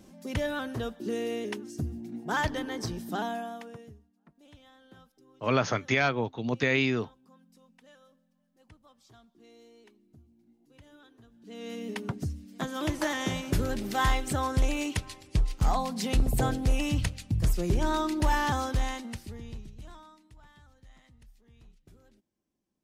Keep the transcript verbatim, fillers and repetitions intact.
We there on the place. Bad energy far away. Hola Santiago, ¿cómo te ha ido? As always say, good vibes only. All drinks on me. Cause we're young, wild and